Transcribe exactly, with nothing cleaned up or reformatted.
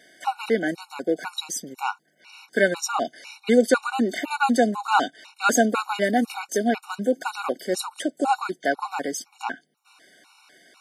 를 만든다고 밝혔습니다. 그러면서 미국 정부는 탈레반 정부가 여성과 관련한 결정을 반복적으로 계속 촉구하고 있다고 말했습니다.